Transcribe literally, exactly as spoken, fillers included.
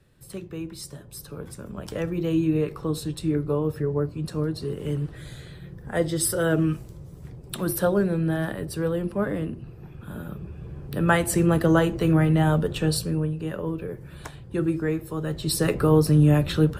Take baby steps towards them. Like every day you get closer to your goal if you're working towards it. And I just um, was telling them that it's really important. Um, it might seem like a light thing right now, but trust me, when you get older, you'll be grateful that you set goals and you actually put